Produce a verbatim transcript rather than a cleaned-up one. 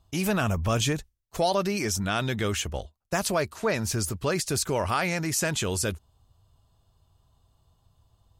Even on a budget, quality is non-negotiable. That's why Quince is the place to score high-end essentials at